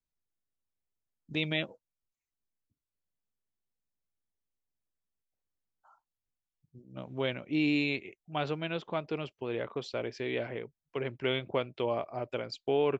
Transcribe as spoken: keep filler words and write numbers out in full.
Dime, no, bueno, y más o menos cuánto nos podría costar ese viaje, por ejemplo, en cuanto a, a transporte